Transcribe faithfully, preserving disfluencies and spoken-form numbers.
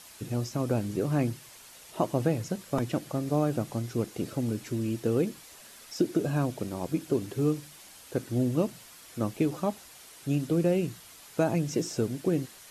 theo sau đoàn diễu hành. Họ có vẻ rất coi trọng con voi và con chuột thì không được chú ý tới. Sự tự hào của nó bị tổn thương. Thật ngu ngốc, nó kêu khóc. Nhìn tôi đây, và anh sẽ sớm quên